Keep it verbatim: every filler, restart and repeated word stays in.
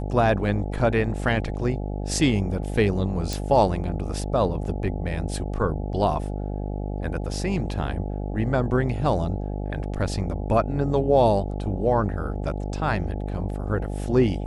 Gladwin cut in frantically, seeing that Phelan was falling under the spell of the big man's superb bluff, and at the same time remembering Helen and pressing the button in the wall to warn her that the time had come for her to flee.